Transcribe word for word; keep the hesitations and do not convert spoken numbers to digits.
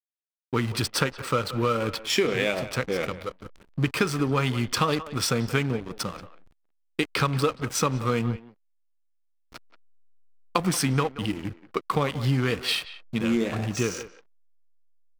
where you just take the first word. Sure, yeah. The text yeah. comes up. Because of the way you type the same thing all the time, it comes up with something obviously not you, but quite you-ish, you know, yes. when you do it.